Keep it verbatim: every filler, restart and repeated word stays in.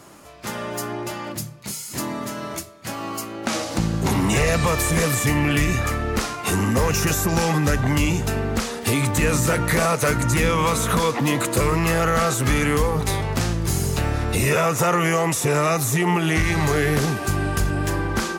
Небо цвет земли, и ночи словно дни, и где закат, а где восход, никто не разберет. И оторвемся от земли мы